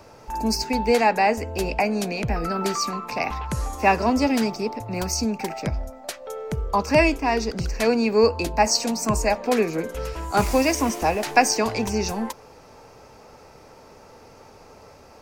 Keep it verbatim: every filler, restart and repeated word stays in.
construit dès la base et animé par une ambition claire, faire grandir une équipe, mais aussi une culture. Entre héritage du très haut niveau et passion sincère pour le jeu, un projet s'installe, patient, exigeant,